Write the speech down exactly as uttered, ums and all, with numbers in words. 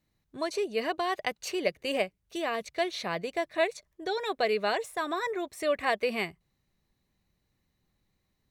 मुझे यह बात अच्छी लगती है कि आजकल शादी का खर्च दोनों परिवार समान रूप से उठाते हैं।